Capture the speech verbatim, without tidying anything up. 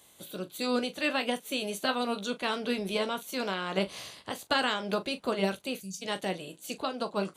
Costruzioni, tre ragazzini stavano giocando in via Nazionale, eh, sparando piccoli artifici natalizi, quando qualcuno